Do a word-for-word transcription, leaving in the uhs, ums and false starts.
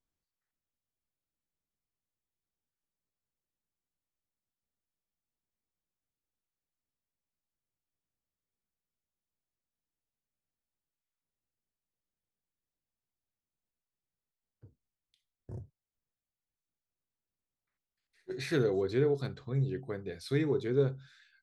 是的，我觉得我很同意你这个观点，所以我觉得，